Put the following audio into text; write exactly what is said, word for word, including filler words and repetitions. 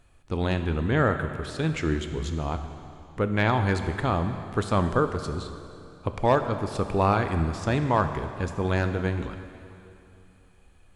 The land in America for centuries was not, but now has become, for some purposes, a part of the supply in the same market as the land of England.